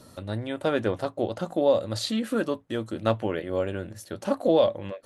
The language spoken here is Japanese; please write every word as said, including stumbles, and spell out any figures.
何を食べてもタコタコは、ま、シーフードってよくナポレ言われるんですけど、タコは、うん、なんか